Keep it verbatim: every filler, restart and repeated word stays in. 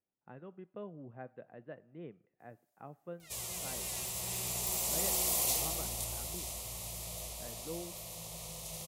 I know people who have the exact name as Alphonse Syed, Syed Mohamed Amin, and those